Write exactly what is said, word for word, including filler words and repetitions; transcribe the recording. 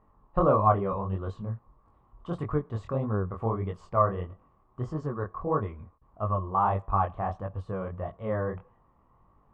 Hello, audio-only listener. Just a quick disclaimer before we get started. This is a recording of a live podcast episode that aired